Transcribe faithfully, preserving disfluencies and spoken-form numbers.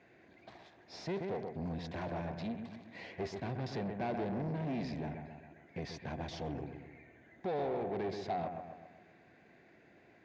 Seto no estaba allí. Estaba sentado en una isla. Estaba solo. ¡Pobre Sap!